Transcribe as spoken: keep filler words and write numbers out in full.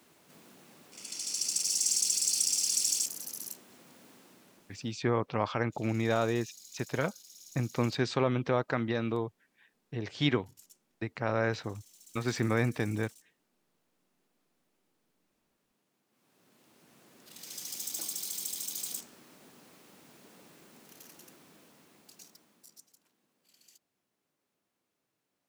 Ejercicio, trabajar en comunidades, etcétera. Entonces solamente va cambiando el giro de cada eso. No sé si me voy a entender.